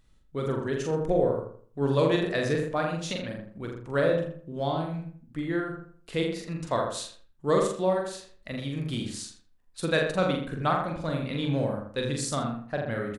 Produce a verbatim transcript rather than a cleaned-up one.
Whether rich or poor, were loaded as if by enchantment with bread, wine, beer, cakes and tarts, roast larks, and even geese, so that Tubby could not complain any more that his son had married